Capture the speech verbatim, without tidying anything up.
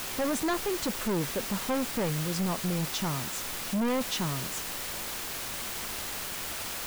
There was nothing to prove that the whole thing was not mere chance, mere chance.